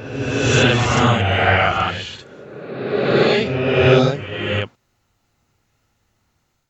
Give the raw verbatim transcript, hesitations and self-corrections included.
Really? Yep.